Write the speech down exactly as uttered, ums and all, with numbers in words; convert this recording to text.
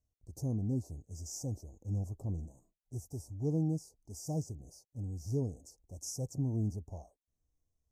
Determination is essential in overcoming them. It's this willingness, decisiveness, and resilience that sets Marines apart.